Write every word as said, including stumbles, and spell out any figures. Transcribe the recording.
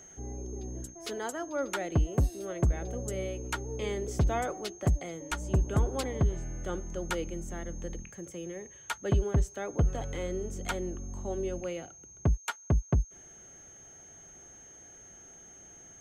So now that we're ready, you want to grab the wig and start with the ends. You don't want to just dump the wig inside of the container, but you want to start with the ends and comb your way up.